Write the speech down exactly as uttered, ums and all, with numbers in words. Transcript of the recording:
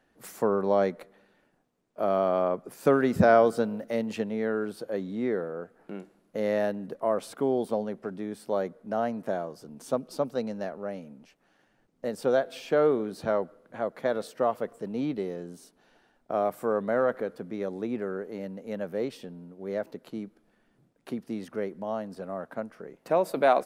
for like uh, thirty thousand engineers a year, mm. and our schools only produce like nine thousand, some, something in that range. And so that shows how, how catastrophic the need is uh, for America to be a leader in innovation. We have to keep, keep these great minds in our country. Tell us about